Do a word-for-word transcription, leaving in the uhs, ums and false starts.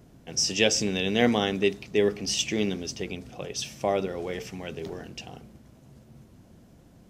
and suggesting that in their mind they, they were construing them as taking place farther away from where they were in time.